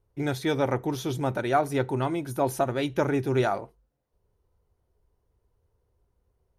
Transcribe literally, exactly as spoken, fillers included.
Assignació de recursos materials i econòmics del servei territorial.